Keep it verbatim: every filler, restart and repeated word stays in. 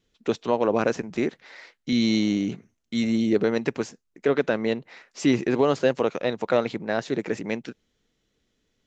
tu estómago lo va a resentir y, y obviamente pues creo que también sí, es bueno estar enfo- enfocado en el gimnasio y el crecimiento